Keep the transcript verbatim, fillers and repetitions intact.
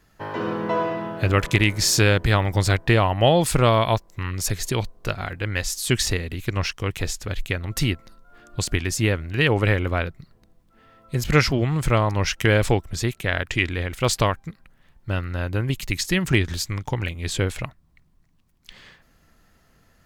Edvard Griegs pianokonsert i A-moll fra atten sekstiåtte er det mest suksessrike norske orkesterverket gjennom tiden, og spilles jevnlig over hele verden. Inspirasjonen fra norsk folkemusikk er tydelig helt fra starten, men den viktigste innflytelsen kom lenger sørfra.